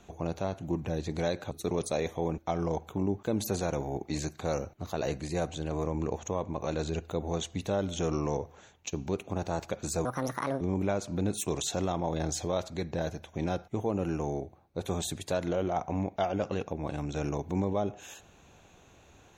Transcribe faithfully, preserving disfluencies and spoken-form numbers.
ኩነታት ጉዳይ ትግራይ ካብ ጽር ወጻኢ ይኸውን ኣሎ ክብሉ ከም ዝተዛረቡ ይዝከር ንኻልኣይ ግዜ ኣብ ዝነበሮም ልኡኽቶ ኣብ መቐለ ዝርከብ ሆስፒታል ዘሎ ጭቡጥ ኩነታት ክዕዘቡ ብምግላጽ ብንጹር ሰላማውያን ሰባት ገዳያት ኩናት ይኾነሉ እቲ ሆስፒታል ልዕሊ ዓቕሙ ኣዕለቕሊቖም እዮም ዘሎ ብምባል